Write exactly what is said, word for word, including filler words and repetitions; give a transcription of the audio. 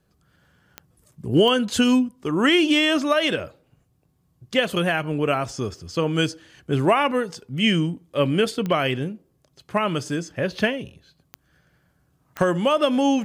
One, two, three years later, guess what happened with our sister? So Miz Miz Roberts' view of Mister Biden's promises has changed. Her mother moved